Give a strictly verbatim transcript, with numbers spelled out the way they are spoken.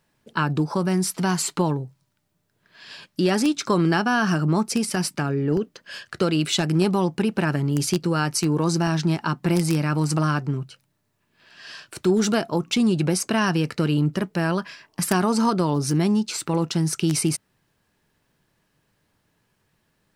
a duchovenstva spolu. Jazyčkom na váhach moci sa stal ľud, ktorý však nebol pripravený situáciu rozvážne a prezieravo zvládnuť. V túžbe odčiniť bezprávie, ktorým trpel, sa rozhodol zmeniť spoločenský systém.